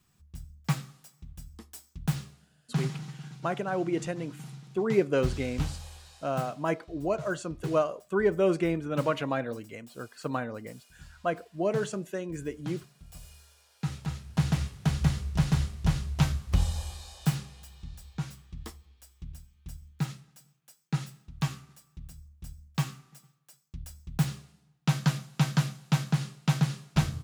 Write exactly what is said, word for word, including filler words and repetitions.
This week, Mike and I will be attending three of those games. Uh, Mike, what are some, th- well, three of those games and then a bunch of minor league games or some minor league games. Mike, what are some things that you